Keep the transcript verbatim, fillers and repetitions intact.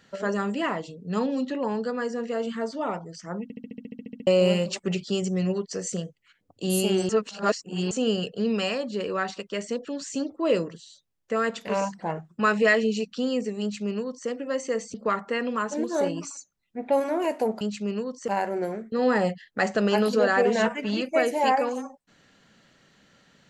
fazer uma viagem. Não muito longa, mas uma viagem razoável, sabe? É, Uhum. tipo, de quinze minutos, assim. E, Sim. e, assim, em média, eu acho que aqui é sempre uns cinco euros. Então, é tipo, Ah, tá. uma viagem de quinze, vinte minutos sempre vai ser assim, até no máximo Não. seis. Então não é tão vinte minutos, caro, não. não é. Mas também nos Aqui não tenho horários de nada de pico, aí seis reais. ficam.